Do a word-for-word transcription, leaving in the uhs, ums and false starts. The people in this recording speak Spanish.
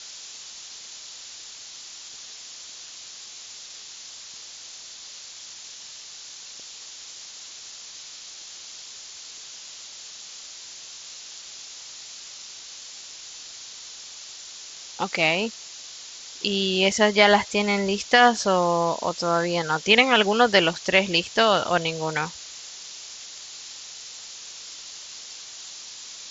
Ok. ¿Y esas ya las tienen listas o, o todavía no? ¿Tienen algunos de los tres listos o, o ninguno?